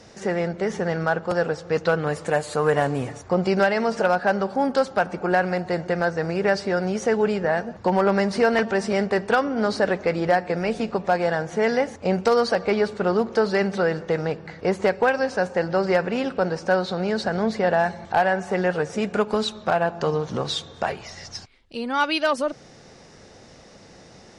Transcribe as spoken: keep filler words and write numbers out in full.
excedentes en el marco de respeto a nuestras soberanías. Continuaremos trabajando juntos, particularmente en temas de migración y seguridad. Como lo menciona el presidente Trump, no se requerirá que México pague aranceles en todos aquellos productos dentro del T M E C. Este acuerdo es hasta el dos de abril, cuando Estados Unidos anunciará aranceles recíprocos para todos los países. Y no ha habido sorpresa.